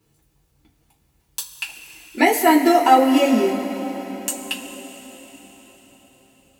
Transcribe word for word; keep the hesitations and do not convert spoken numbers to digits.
Mesa do awu yeye.